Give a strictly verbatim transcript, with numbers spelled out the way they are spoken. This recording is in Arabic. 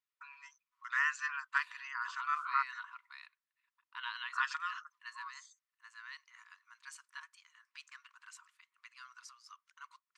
ونازل أجري عشان ألحق حرفيًا، حرفيًا. أنا أنا عايز أقول لك عشان أنا أنا زمان أنا زمان آآ المدرسة بتاعتي أنا البيت جنب المدرسة حرفيًا، البيت جنب المدرسة بالضبط. أنا كنت